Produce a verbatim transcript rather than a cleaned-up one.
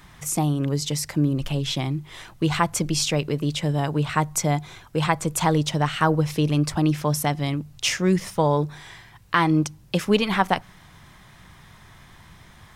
saying was just communication. We had to be straight with each other. We had to we had to tell each other how we're feeling twenty-four seven, truthful. And if we didn't have that